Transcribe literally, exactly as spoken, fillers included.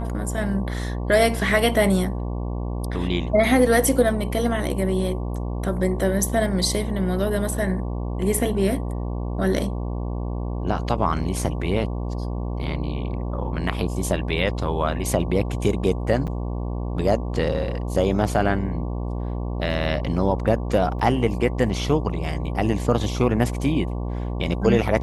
مثلا رأيك في حاجة تانية. قولي لي. يعني احنا دلوقتي كنا بنتكلم على الإيجابيات. طب انت مثلا مش شايف ان الموضوع ده مثلا ليه سلبيات ولا ايه؟ لا طبعا ليه سلبيات. يعني هو من ناحية ليه سلبيات، هو ليه سلبيات كتير جدا بجد. آه، زي مثلا آه، ان هو بجد قلل جدا الشغل، يعني قلل فرص الشغل لناس كتير. يعني كل مم. الحاجات